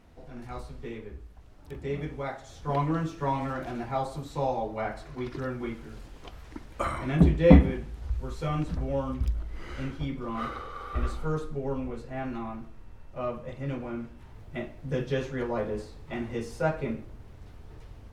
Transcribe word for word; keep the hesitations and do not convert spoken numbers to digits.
and the house of David. But David waxed stronger and stronger, and the house of Saul waxed weaker and weaker. And unto David were sons born in Hebron, and his firstborn was Amnon of Ahinoam, and the Jezreelitess, and his second